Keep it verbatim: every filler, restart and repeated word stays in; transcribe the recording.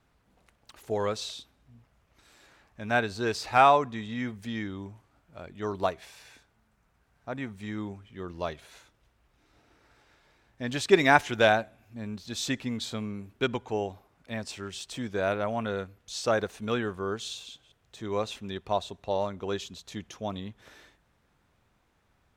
for us, and that is this: how do you view uh, your life? How do you view your life? And just getting after that and just seeking some biblical answers to that, I want to cite a familiar verse to us from the Apostle Paul in Galatians two twenty.